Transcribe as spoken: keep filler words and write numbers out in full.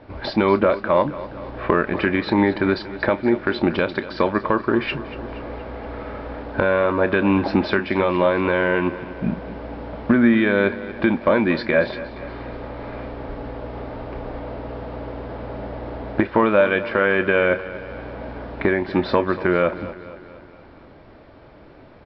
Snow dot com for introducing me to this company, First Majestic Silver Corporation. Um, I did some searching online there and really uh, didn't find these guys. Before that, I tried uh, getting some silver through a